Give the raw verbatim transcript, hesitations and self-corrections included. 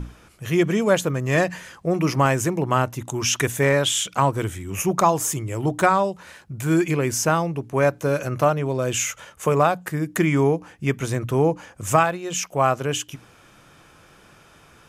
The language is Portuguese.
Reabriu esta manhã um dos mais emblemáticos cafés algarvios, o Calcinha, local de eleição do poeta António Aleixo. Foi lá que criou e apresentou várias quadras que